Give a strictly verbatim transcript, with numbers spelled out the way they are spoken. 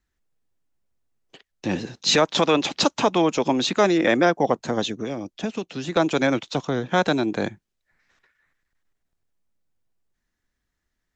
네, 지하철은 첫차 타도 조금 시간이 애매할 것 같아가지고요. 최소 두 시간 전에는 도착을 해야 되는데,